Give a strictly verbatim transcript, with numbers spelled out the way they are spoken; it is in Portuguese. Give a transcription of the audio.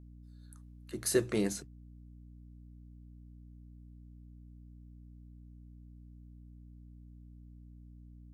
O que que você pensa?